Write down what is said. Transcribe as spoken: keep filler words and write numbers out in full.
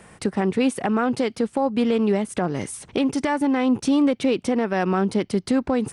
two countries amounted to four billion U S dollars. In two thousand nineteen, the trade turnover amounted to two point